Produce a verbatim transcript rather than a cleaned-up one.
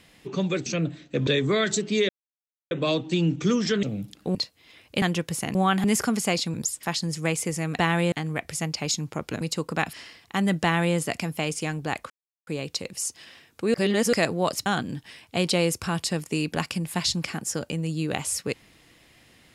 conversion, about diversity, about the inclusion. one hundred percent. One, and this conversation fashions racism, barrier and representation problem we talk about, and the barriers that can face young black creatives. But we could look at what's done. A J is part of the Black in Fashion Council in the U S, which